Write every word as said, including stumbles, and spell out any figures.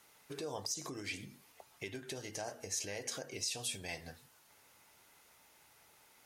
Docteur en psychologie et docteur d'État ès lettres et sciences humaines.